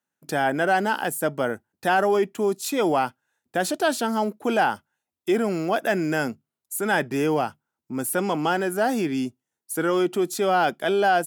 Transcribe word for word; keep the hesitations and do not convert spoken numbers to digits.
ta na ranar Asabar ta rawaito cewa tashe-tashen hankula irin waɗannan suna da yawa, musamman ma na zahiri. Sun rawaito cewa aƙalla